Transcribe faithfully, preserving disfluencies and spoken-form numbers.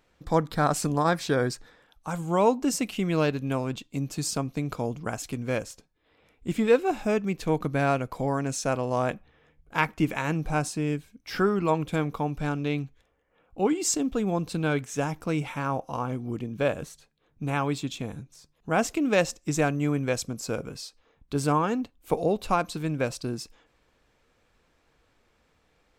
podcasts and live shows, I've rolled this accumulated knowledge into something called Rask Invest. If you've ever heard me talk about a core and a satellite, active and passive, true long-term compounding, or you simply want to know exactly how I would invest, now is your chance. Rask Invest is our new investment service, designed for all types of investors.